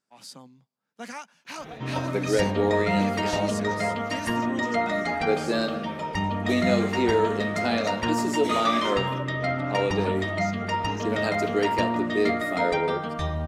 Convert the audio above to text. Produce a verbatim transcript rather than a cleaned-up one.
awesome. Like how how, how the Gregorian calendar. But then we know here in Thailand, this is a minor holiday. You don't have to break out the big fireworks.